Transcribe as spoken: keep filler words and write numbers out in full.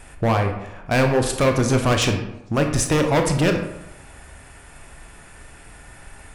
Why, I almost felt as if I should like to stay altogether.